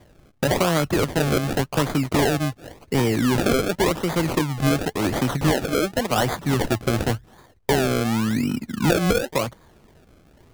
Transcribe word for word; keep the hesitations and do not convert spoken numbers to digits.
og har derfor man konsolideret dem øh, i Europa, og så kan de så videre, så kan de over en rejsedyrsrepræsenter. Øh, man må godt